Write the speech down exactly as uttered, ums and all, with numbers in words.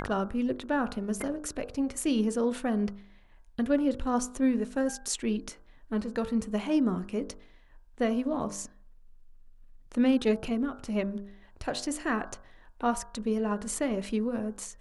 club he looked about him as though expecting to see his old friend, and when he had passed through the first street and had got into the Haymarket, there he was. The Major came up to him, touched his hat, asked to be allowed to say a few words,